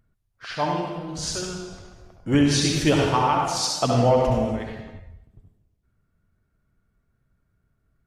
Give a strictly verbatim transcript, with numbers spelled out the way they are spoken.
Chance will sich für Harts Ermordung rächen.